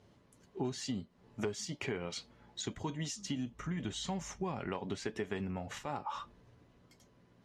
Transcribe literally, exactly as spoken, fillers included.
Aussi, The Seekers se produisent-ils plus de cent fois lors de cet événement phare.